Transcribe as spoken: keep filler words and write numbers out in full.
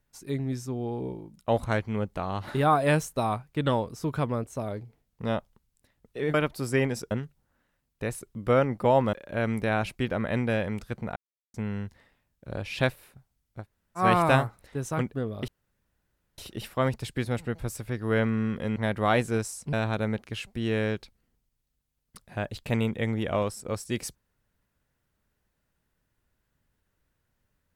ist irgendwie so... Auch halt nur da. Ja, er ist da, genau, so kann man es sagen. Ja. Ich heute zu sehen ist, der ist Burn Gorman, ähm, der spielt am Ende im dritten Akt einen äh, Chef, äh, ah, der sagt und mir was. Ich, ich, ich freue mich, der spielt zum Beispiel Pacific Rim, in Night Rises äh, hat er mitgespielt. Äh, ich kenne ihn irgendwie aus, aus The Experiment.